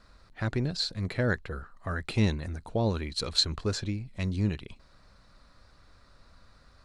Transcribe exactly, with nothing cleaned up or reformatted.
Happiness and character are akin in the qualities of simplicity and unity.